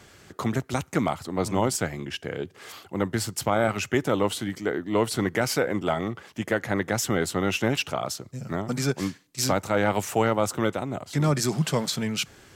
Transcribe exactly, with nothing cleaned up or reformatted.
komplett platt gemacht und was mhm. Neues dahingestellt. Und dann bist du zwei Jahre später, läufst du, die, läufst du eine Gasse entlang, die gar keine Gasse mehr ist, sondern eine Schnellstraße. Ja. Ne? Und, diese, und diese, zwei, drei Jahre vorher war es komplett anders. Genau, diese Hutons, von denen du